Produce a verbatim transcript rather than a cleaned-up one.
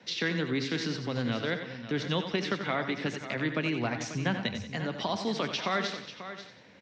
sharing the resources with one another, there's no place for power because everybody lacks nothing. And the apostles are charged